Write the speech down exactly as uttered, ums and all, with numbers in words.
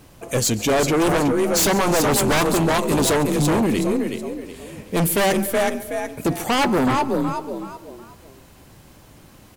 as a judge, or even someone that was welcome in his own community. In fact, in fact, the problem